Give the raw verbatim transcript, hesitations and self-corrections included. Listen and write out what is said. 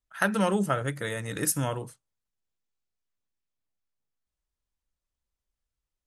حد معروف على فكرة، يعني الاسم معروف.